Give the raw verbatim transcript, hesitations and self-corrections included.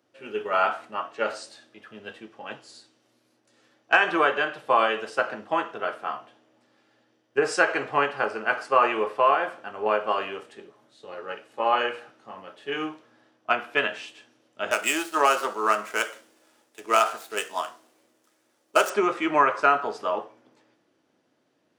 through the graph, not just between the two points, and to identify the second point that I found. This second point has an x value of five and a y value of two. So I write five, comma two. I'm finished. I have used the rise over run trick to graph a straight line. Let's do a few more examples though.